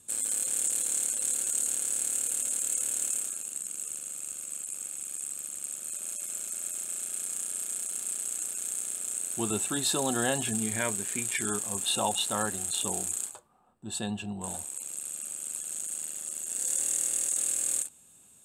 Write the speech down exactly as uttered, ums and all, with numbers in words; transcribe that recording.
With a three-cylinder engine, you have the feature of self-starting, so this engine will